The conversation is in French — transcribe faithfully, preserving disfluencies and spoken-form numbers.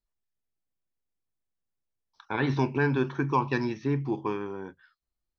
Ah, ils ont plein de trucs organisés pour, euh,